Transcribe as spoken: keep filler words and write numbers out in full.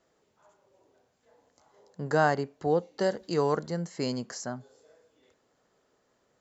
гарри поттер и орден феникса